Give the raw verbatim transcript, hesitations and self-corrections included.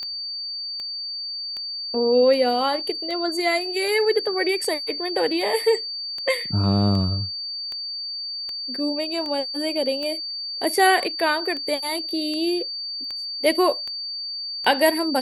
ओ यार कितने मजे आएंगे, मुझे तो बड़ी एक्साइटमेंट हो रही है। हाँ। घूमेंगे, मजे करेंगे। अच्छा, एक काम करते हैं कि देखो, अगर हम